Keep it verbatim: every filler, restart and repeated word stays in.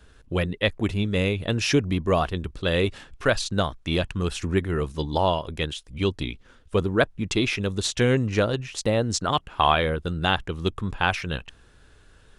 When equity may and should be brought into play, press not the utmost rigor of the law against the guilty, for the reputation of the stern judge stands not higher than that of the compassionate.